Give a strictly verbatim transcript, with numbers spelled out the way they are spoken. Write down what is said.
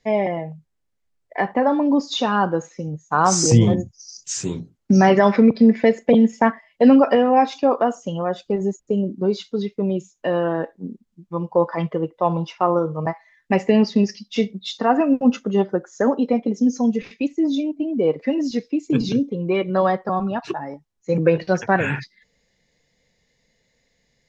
É, até dá uma angustiada, assim, sabe? Mas, Sim, sim. mas é um filme que me fez pensar. Eu não, go- eu acho que eu, assim, eu acho que existem dois tipos de filmes, ah, vamos colocar intelectualmente falando, né? Mas tem os filmes que te, te trazem algum tipo de reflexão e tem aqueles filmes que são difíceis de entender. Filmes difíceis de entender não é tão a minha praia, sendo bem transparente.